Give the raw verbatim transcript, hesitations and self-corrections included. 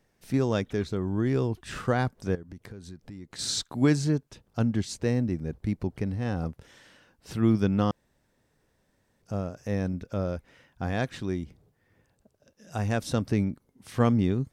feel like there's a real trap there because of the exquisite understanding that people can have through the non. Uh, and uh, I actually, I have something from you